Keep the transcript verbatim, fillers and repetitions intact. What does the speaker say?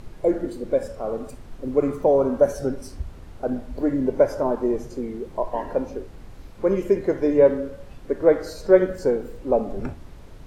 open to the best talent and winning foreign investment and bringing the best ideas to our, our country. When you think of the um, the great strengths of London,